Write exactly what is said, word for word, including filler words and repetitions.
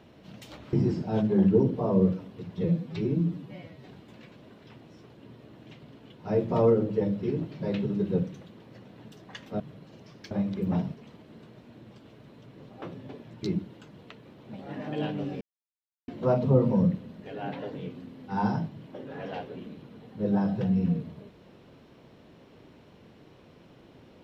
This is under low power objective. High power objective, try to look at the trying to map. What hormone? Melatonin. Ah? Melatonin. Melatonin.